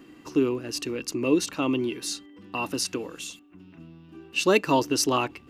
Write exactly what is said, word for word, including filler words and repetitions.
clue as to its most common use: office doors. Schlage calls this lock